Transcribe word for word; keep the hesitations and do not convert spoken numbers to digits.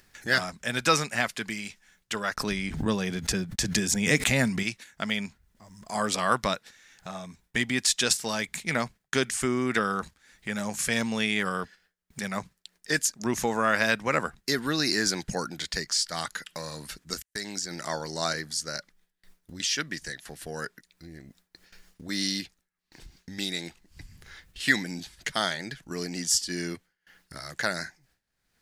Yeah. Um, and it doesn't have to be directly related to, to Disney. It can be. I mean, um, ours are, but um, maybe it's just like, you know, good food or, you know, family or, you know, it's roof over our head, whatever. It really is important to take stock of the things in our lives that we should be thankful for. It. We, meaning humankind, really needs to uh, kind of